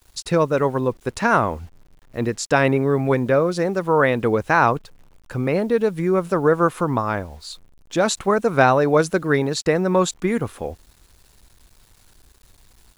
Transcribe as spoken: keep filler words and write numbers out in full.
till that overlooked the town, and its dining room windows and the veranda without commanded a view of the river for miles, just where the valley was the greenest and the most beautiful.